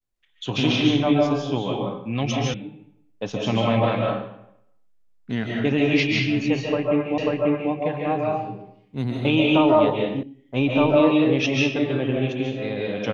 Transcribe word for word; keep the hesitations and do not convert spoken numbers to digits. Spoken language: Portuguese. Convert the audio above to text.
Se o registro criminal dessa pessoa não estiver, essa pessoa não vai entrar. Yeah. Era isto que devia ser feito em, feito em qualquer caso. Uhum. Em Itália, em Itália, neste momento, a primeira-ministra é